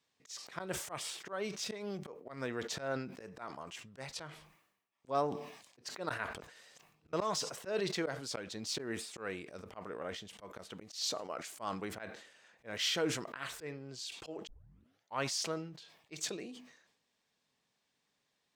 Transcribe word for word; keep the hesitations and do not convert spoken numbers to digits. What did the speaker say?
it's kind of frustrating, but when they return, they're that much better. Well, it's going to happen. The last thirty-two episodes in Series three of the Public Relations Podcast have been so much fun. We've had, you know, shows from Athens, Portugal, Iceland, Italy.